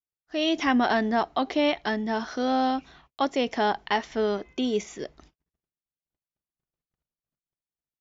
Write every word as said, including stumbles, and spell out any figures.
He, 他们 and OK and 和 object F this